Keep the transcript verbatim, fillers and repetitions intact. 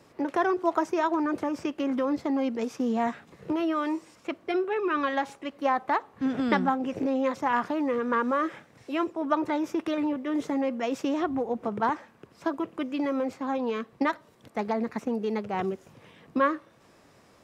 Nagkaroon po kasi ako ng tricycle doon sa Nueva Ecija. Ngayon, September, mga last week yata, mm-mm. nabanggit na niya sa akin na, Mama, yung po bang tricycle niyo doon sa Nueva Ecija, buo pa ba? Sagot ko din naman sa kanya, Nak, tagal na kasing di nagamit. Ma,